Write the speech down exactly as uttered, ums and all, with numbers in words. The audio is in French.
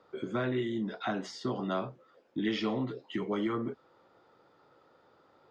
Valéine al-Sorna, légende du royaume